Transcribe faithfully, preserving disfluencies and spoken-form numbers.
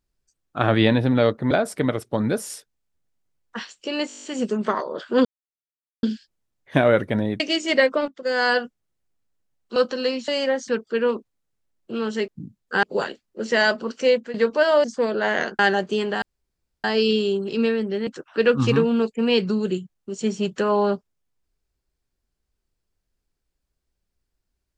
Ah, bien, ese me lo que me das, ¿qué me respondes? Ah, es que necesito un favor. A ver, ¿qué necesito? Quisiera comprar la televisión, pero no sé a cuál. O sea, porque pues, yo puedo ir sola a la tienda y, y me venden esto, pero quiero Ujú. uno que me dure. Necesito